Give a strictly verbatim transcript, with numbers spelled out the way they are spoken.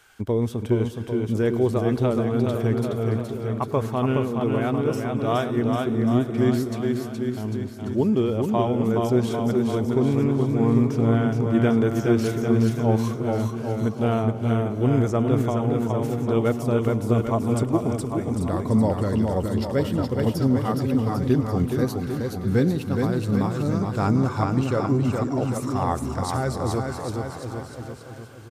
Und bei uns natürlich ein sehr großer Anteil im Endeffekt Upper Funnel und Awareness und da eben für die möglichst ähm, runde Erfahrung letztlich mit unseren Kunden und äh, die dann letztlich auch, auch mit einer, einer runden Gesamterfahrung auf der Webseite und unseren Partnern zu buchen zu bringen. Und da kommen wir auch gleich darauf zu sprechen. Trotzdem hake ich noch an dem Punkt fest. Wenn ich eine Reise mache, dann habe ich ja irgendwie auch Fragen. Das heißt also,